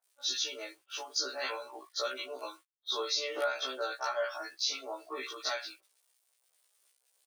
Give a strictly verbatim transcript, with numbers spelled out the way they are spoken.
十七年，出自内蒙古泽里木盟左西热安村的达尔罕亲王贵族家庭。